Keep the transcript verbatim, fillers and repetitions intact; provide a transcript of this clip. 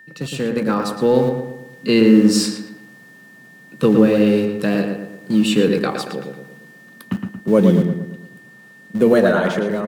To share the gospel is the way that you share the gospel. What do you... The way that I share the gospel?